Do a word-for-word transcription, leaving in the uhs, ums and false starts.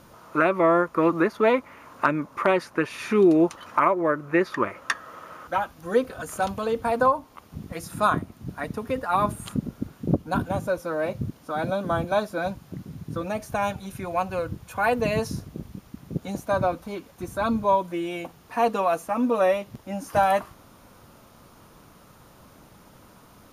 lever goes this way and press the shoe outward this way. That brake assembly pedal is fine. I took it off, not necessary. So I learned my lesson. So next time if you want to try this, instead of take, disassemble the pedal assembly, instead